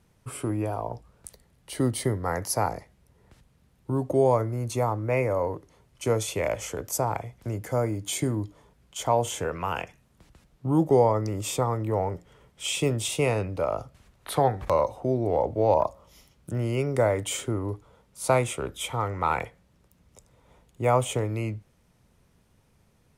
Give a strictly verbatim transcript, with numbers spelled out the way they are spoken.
需要出去买菜。如果你家没有这些食材，你可以去超市买。如果你想用新鲜的葱和胡萝卜，你应该去菜市场买。要是你